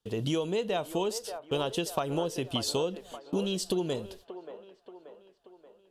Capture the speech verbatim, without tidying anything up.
Diomede a fost, în acest faimos episod, un instrument.